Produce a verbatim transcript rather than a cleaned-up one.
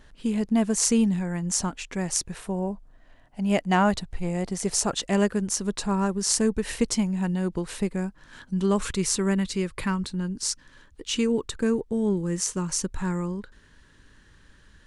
He had never seen her in such dress before, and yet now it appeared as if such elegance of attire was so befitting her noble figure and lofty serenity of countenance that she ought to go always thus apparelled.